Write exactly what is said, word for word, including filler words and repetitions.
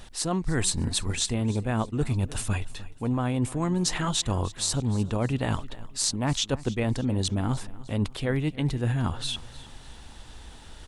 Some persons were standing about looking at the fight when my informant's house dog suddenly darted out, snatched up the bantam in his mouth, and carried it into the house.